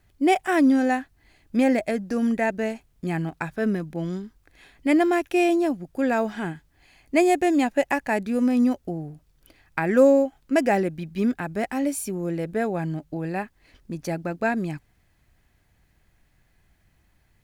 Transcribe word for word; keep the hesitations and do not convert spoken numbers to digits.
Ne anyo la, míele edom ɖa be mianɔ aƒe me boŋ. Nenema kee nye ʋukulawo hã. Nenye be miaƒe akaɖiwo menyo o, alo megale bibim abe ale si wòle be wòanɔ o la, midze agbagba mia